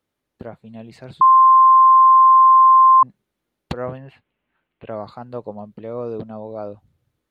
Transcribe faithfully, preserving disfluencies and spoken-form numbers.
Tras finalizar su Provence trabajando como empleado de un abogado.